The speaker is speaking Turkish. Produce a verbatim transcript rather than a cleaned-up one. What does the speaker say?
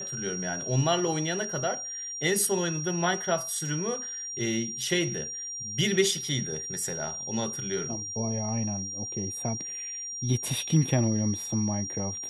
hatırlıyorum yani. Onlarla oynayana kadar en son oynadığım Minecraft sürümü e, şeydi. bir nokta beş iki idi mesela. Onu hatırlıyorum. Ha, bayağı aynen. Okey. Sen yetişkinken oynamışsın Minecraft.